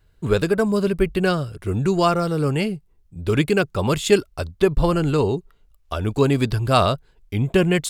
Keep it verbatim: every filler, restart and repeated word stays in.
వెతకడం మొదలుపెట్టిన రెండు వారాలలోనే దొరికిన కమర్షియల్ అద్దె భవనంలో అనుకోని విధంగా ఇంటర్నెట్